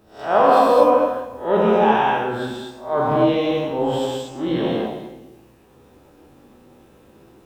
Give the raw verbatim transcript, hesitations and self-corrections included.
output or the actors are being most real.